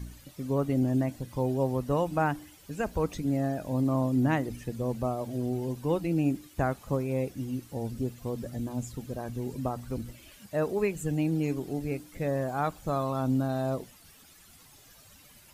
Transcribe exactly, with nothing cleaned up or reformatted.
godine nekako u ovo doba započinje ono najljepše doba u godini, tako je i ovdje kod nas u gradu Bakru. Uvijek zanimljiv, uvijek aktualan,